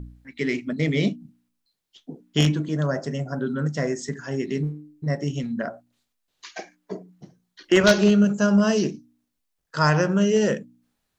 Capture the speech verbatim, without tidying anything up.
කියලා එහෙම නෙමෙයි හේතු කියන වචනයෙන් හඳුන්වන චෛතසික හය යෙදෙන්නේ නැති හින්දා. ඒ වගේම තමයි කර්මය